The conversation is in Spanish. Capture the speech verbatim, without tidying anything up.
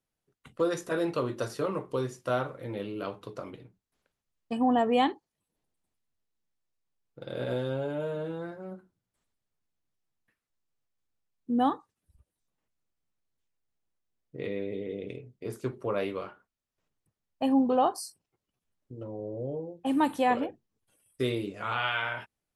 Puede estar en tu habitación o puede estar en el auto también. ¿Es un avión? Eh, ¿No? eh, es que por ahí va. ¿Es un gloss? No. ¿Es Por maquillaje? ahí. Sí. Ah,